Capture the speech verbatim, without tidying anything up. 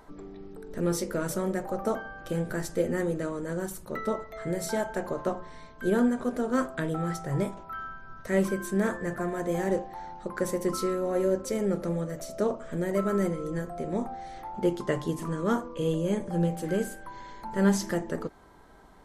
楽しく遊んだこと、喧嘩して涙を流すこと、話し合ったこと、いろんなことがありましたね。大切な仲間である北摂中央幼稚園の友達と離れ離れになっても、できた絆は永遠不滅です。楽しかったこと